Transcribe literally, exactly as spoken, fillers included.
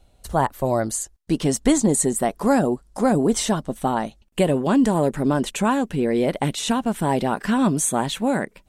platforms. Because businesses that grow, grow with Shopify. Get a one dollar per month trial period at shopify.com slash work.